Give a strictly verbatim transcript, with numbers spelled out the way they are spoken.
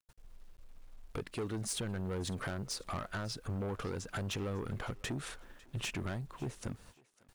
But Guildenstern and Rosencrantz are as immortal as Angelo and Tartuffe, and should rank with them.